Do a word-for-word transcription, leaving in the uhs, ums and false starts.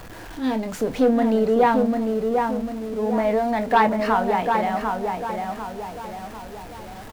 อ่านหนังสือพิมพ์วันนี้หรือยังวันนี้หรือยังรู้ไหมเรื่องนั้นกลายเป็นข่าวใหญ่ไปแล้วข่าวใหญ่ไปแล้ว